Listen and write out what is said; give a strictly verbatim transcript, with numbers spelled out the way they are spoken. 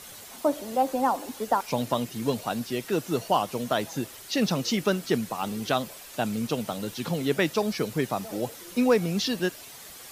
或许应该先让我们知道。双方提问环节各自话中带刺，现场气氛剑拔弩张。但民众党的指控也被中选会反驳，因为民视的